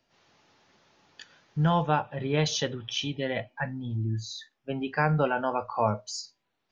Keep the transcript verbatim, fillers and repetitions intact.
Nova riesce ad uccidere Annihilus, vendicando la Nova Corps.